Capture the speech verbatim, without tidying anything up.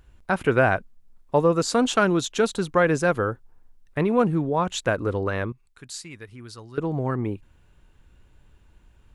After that, although the sunshine was just as bright as ever, anyone who watched that little lamb could see that he was a little more meek.